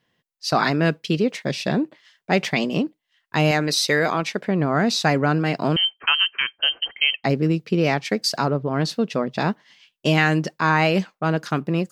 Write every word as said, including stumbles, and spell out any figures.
So I'm a pediatrician by training. I am a serial entrepreneur. So I run my own Ivy League Pediatrics out of Lawrenceville, Georgia. And I run a company